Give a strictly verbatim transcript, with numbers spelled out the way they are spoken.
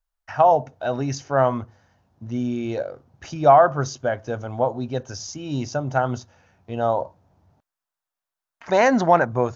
help, at least from the P R perspective and what we get to see. Sometimes, you know, fans want it both